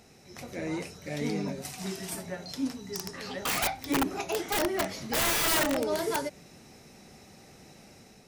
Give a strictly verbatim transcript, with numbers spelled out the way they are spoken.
Kayak kayak lah.